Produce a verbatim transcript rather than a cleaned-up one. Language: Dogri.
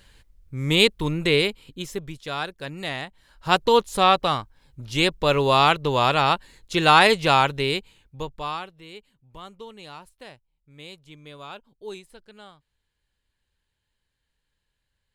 में तुं'दे इस बिचार कन्नै हतोत्साहत आं जे परोआर द्वारा चलाए जा`रदे बपार दे बंद होने आस्तै में जिम्मेवार होई सकनां।